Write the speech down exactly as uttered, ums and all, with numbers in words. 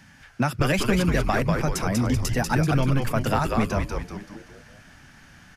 Nach Berechnungen der beiden Parteien liegt der angenommene Quadratmeter